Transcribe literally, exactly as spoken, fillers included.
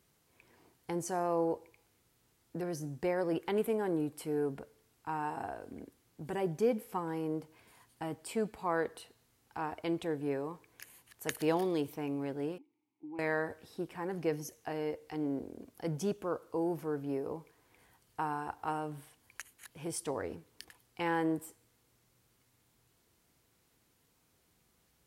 And so there was barely anything on YouTube, uh, but I did find a two-part uh, interview. It's like the only thing really, where he kind of gives a, an, a deeper overview uh, of his story. And